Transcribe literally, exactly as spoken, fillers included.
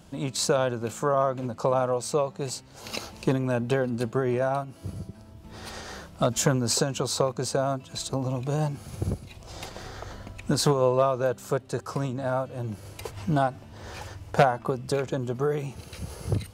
Each side of the frog and the collateral sulcus, getting that dirt and debris out. I'll trim the central sulcus out just a little bit. This will allow that foot to clean out and not pack with dirt and debris.